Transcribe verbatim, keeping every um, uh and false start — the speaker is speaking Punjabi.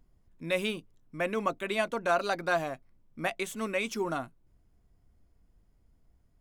ਨਹੀਂ! ਮੈਨੂੰ ਮੱਕੜੀਆਂ ਤੋਂ ਡਰ ਲੱਗਦਾ ਹੈ। ਮੈਂ ਇਸ ਨੂੰ ਨਹੀਂ ਛੂਹਣਾ।